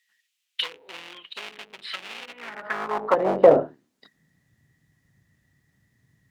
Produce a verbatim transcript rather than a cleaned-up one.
तो उनके तो कुछ समझ ही नहीं आ रहा था वो करें क्या?